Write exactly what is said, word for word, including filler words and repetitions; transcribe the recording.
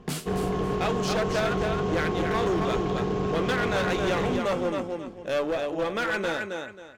أوشك يعني قرب، ومعنى أن يعمهم ومعنى